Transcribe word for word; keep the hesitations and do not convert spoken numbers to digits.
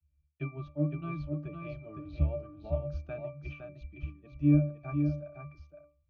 It was organized with the aim of resolving long-standing issues between India and Pakistan.